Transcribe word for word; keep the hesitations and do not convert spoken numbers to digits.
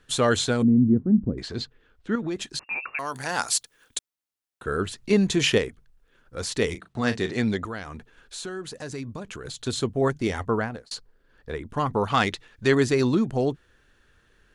are sewn in different places through which are passed curves into shape. A stake planted in the ground serves as a buttress to support the apparatus. At a proper height, there is a loophole